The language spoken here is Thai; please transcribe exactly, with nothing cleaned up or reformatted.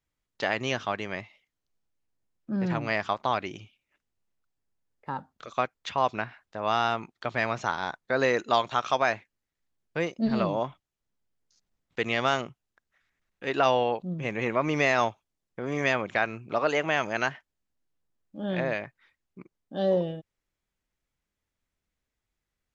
จะไอ้นี่กับเขาดีไหมอืมจะทำไงกับเขาต่อดีครับก็ก็ชอบนะแต่ว่ากำแพงภาษาก็เลยลองทักเข้าไปเฮ้ยอืมฮัลโหลเป็นไงบ้างเฮ้ยเราอืมเห็นเห็นว่ามีแมวเห็นว่ามีแมวเหมือนกันเราก็เลี้ยงแมวเหมือนกันนะอืเออมเออ